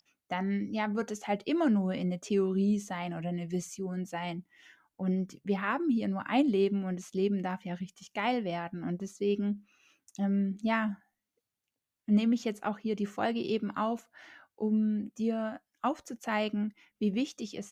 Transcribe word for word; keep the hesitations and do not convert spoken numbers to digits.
dann ja, wird es halt immer nur in der Theorie sein oder eine Vision sein. Und wir haben hier nur ein Leben und das Leben darf ja richtig geil werden. Und deswegen, ähm, ja, nehme ich jetzt auch hier die Folge eben auf, um dir aufzuzeigen, wie wichtig es